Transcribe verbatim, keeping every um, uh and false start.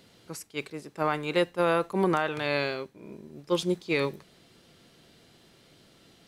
кредитования, или это коммунальные должники?